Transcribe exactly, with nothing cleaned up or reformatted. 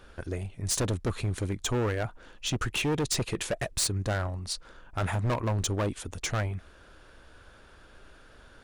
Instead of booking for Victoria, she procured a ticket for Epsom Downs, and had not long to wait for the train.